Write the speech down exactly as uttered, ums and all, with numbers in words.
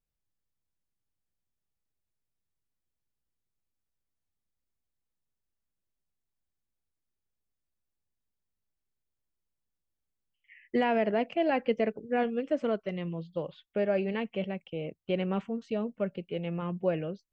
La verdad que la que te- realmente solo tenemos dos, pero hay una que es la que tiene más función porque tiene más vuelos